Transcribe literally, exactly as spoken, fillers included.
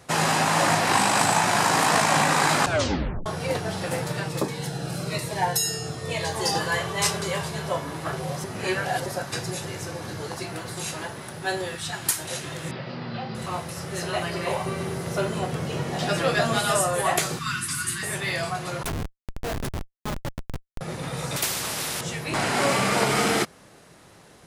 Hela tiden, nej, nej men jag tycker inte om det. Jag har alltid sagt att jag tycker det är så roligt och det tycker jag inte fortfarande. Men nu känns det lite. Ja, det är en annan grej. Som helt okej. Jag tror att man har svårt att föreställa sig hur det är om man går upp.